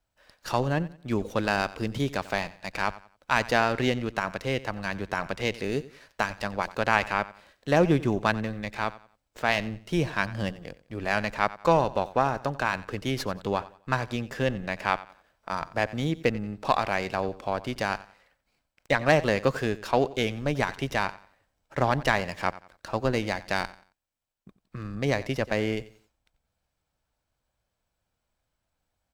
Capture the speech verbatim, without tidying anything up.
เขานั้นอยู่คนละพื้นที่กับแฟนนะครับอาจจะเรียนอยู่ต่างประเทศทำงานอยู่ต่างประเทศหรือต่างจังหวัดก็ได้ครับแล้วอยู่ๆวันหนึ่งนะครับแฟนที่ห่างเหินอยู่แล้วนะครับก็บอกว่าต้องการพื้นที่ส่วนตัวมากยิ่งขึ้นนะครับแบบนี้เป็นเพราะอะไรเราพอที่จะอย่างแรกเลยก็คือเขาเองไม่อยากที่จะร้อนใจนะครับเขาก็เลยอยากจะไม่อยากที่จะไป